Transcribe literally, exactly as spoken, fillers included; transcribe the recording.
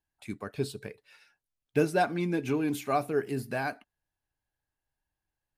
to participate. Does that mean that Julian Strawther is that